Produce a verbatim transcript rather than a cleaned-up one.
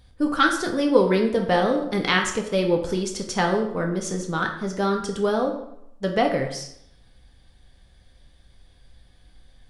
who constantly will ring the bell and ask if they will please to tell where Missus Mott has gone to dwell? The beggars.